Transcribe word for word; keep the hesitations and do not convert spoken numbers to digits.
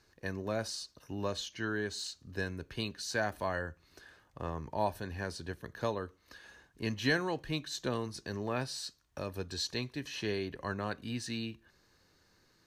and less lustrous than the pink sapphire. Um, often has a different color. In general, pink stones, unless of a distinctive shade, are not easy